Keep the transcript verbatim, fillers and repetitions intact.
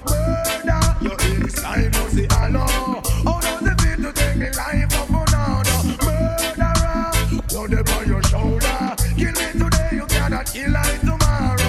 Murder, your inside must be alone. How does it feel to take the life of another? Murderer, blood upon your shoulder. Kill me today, you cannot kill I tomorrow.